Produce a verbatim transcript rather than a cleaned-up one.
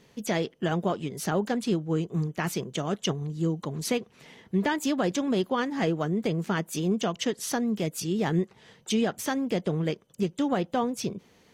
機制，兩國元首今次會晤達成咗重要共識，唔單止為中美關係穩定發展作出新嘅指引，注入新嘅動力，亦都為當前